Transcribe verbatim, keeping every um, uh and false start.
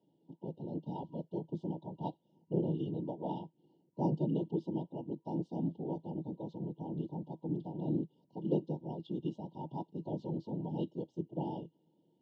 เปิดแถลงข่าวเปิดตัวผู้สมัครของพรรคโดยนายลีนั้นบอกว่าการคัดเลือกผู้สมัครรับเลือกตั้งซ้ำผู้ว่าการนครเกาะสงในครั้งนี้ของพรรคก๊กมินตั๋งนั้นคัดเลือกจากรายชื่อที่สาขาพรรคในเกาะสงส่งมาให้เกือบสิบราย